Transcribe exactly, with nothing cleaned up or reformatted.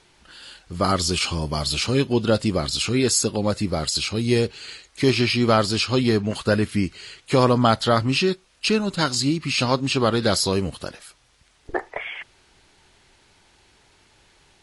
ورزش ها، ورزش های قدرتی، ورزش های استقامتی، ورزش های کششی، ورزش های مختلفی که حالا مطرح میشه، چه نوع تغذیه‌ای پیشنهاد میشه برای دسته های مختلف؟